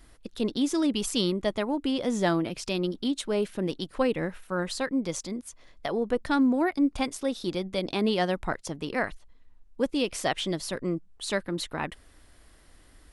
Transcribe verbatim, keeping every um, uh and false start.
it can easily be seen that there will be a zone extending each way from the equator for a certain distance that will become more intensely heated than any other parts of the Earth, with the exception of certain circumscribed